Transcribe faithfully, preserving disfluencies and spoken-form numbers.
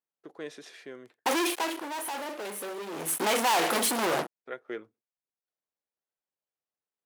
Eu conheço esse filme. A gente pode conversar depois sobre isso. Mas vai, continua. Tranquilo.